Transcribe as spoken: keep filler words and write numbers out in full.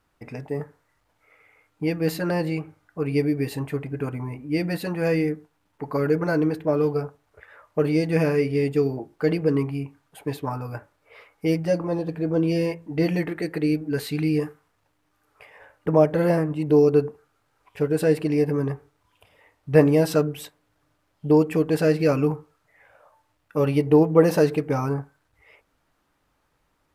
देख लेते हैं। ये बेसन है जी, और ये भी बेसन छोटी कटोरी में। ये बेसन जो है ये पकौड़े बनाने में इस्तेमाल होगा, और ये जो है ये जो कड़ी बनेगी उसमें इस्तेमाल होगा। एक जग मैंने तकरीबन ये डेढ़ लीटर के करीब लस्सी ली है। टमाटर हैं जी दो अदद, छोटे साइज़ के लिए थे मैंने। धनिया सब्ज़, दो छोटे साइज़ के आलू, और ये दो बड़े साइज़ के प्याज हैं।